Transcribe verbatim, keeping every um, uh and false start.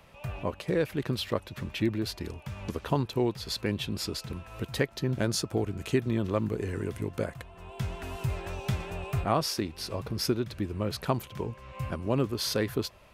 are carefully constructed from tubular steel with a contoured suspension system protecting and supporting the kidney and lumbar area of your back. Our seats are considered to be the most comfortable and one of the safest